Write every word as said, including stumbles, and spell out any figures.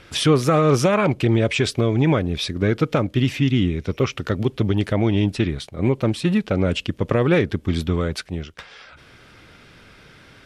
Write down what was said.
Все за, за рамками общественного внимания всегда. Это там периферия, это то, что как будто бы никому не интересно. Ну, там сидит, она очки поправляет, и пыль сдувает с книжек.